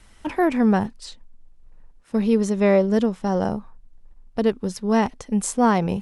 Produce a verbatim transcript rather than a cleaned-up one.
It hurt her much, for he was a very little fellow, but it was wet and slimy,